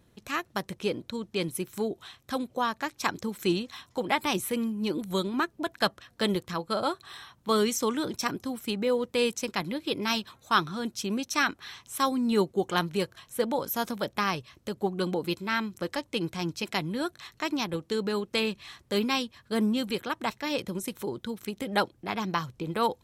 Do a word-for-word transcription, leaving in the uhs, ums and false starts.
thác và thực hiện thu tiền dịch vụ thông qua các trạm thu phí cũng đã nảy sinh những vướng mắc bất cập cần được tháo gỡ. Với số lượng trạm thu phí bê o tê trên cả nước hiện nay khoảng hơn chín mươi trạm, sau nhiều cuộc làm việc giữa Bộ Giao thông Vận tải, Tổng cục Đường bộ Việt Nam với các tỉnh thành trên cả nước, các nhà đầu tư bê o tê, tới nay gần như việc lắp đặt các hệ thống dịch vụ thu phí tự động đã đảm bảo tiến độ.